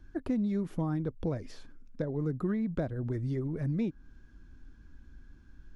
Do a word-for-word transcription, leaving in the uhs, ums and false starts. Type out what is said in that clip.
Where can you find a place that will agree better with you and me?